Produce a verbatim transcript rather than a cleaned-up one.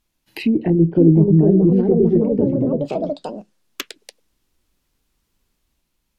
puis à l'école normale de Fredericton.